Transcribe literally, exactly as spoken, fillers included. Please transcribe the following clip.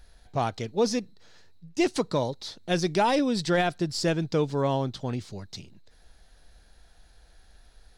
pocket. Was it difficult as a guy who was drafted seventh overall in twenty fourteen?